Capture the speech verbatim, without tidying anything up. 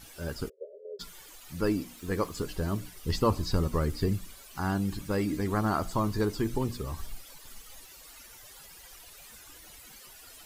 uh, touchdowns. They they got the touchdown. They started celebrating, and they they ran out of time to get a two pointer off.